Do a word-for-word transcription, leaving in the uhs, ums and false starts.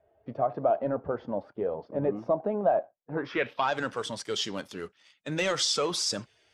She talked about interpersonal skills, and mm-hmm. it's something that her, she had five interpersonal skills she went through, and they are so simple.